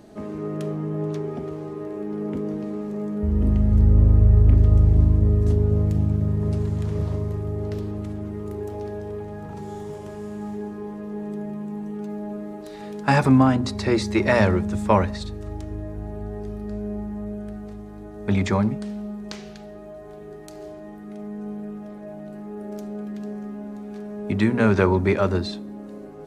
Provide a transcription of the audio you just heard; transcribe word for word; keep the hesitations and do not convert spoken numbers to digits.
I have a mind to taste the air of the forest. Will you join me? You do know there will be others